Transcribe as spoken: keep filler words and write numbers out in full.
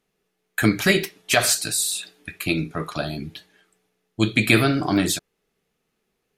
Complete justice, the king proclaimed, would be given on his